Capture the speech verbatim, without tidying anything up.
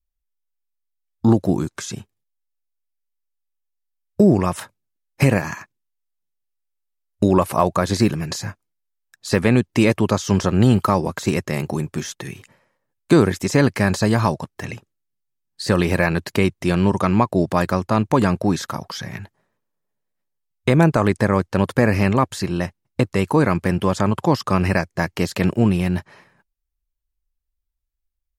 Luku yksi. Olaf, herää. Olaf aukaisi silmänsä. Se venytti etutassunsa niin kauaksi eteen kuin pystyi. Köyristi selkäänsä ja haukotteli. Se oli herännyt keittiön nurkan makuupaikaltaan pojan kuiskaukseen. Emäntä oli teroittanut perheen lapsille, ettei koiranpentua saanut koskaan herättää kesken unien,